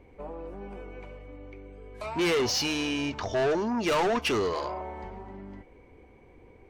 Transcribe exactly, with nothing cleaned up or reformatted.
念兮同游者，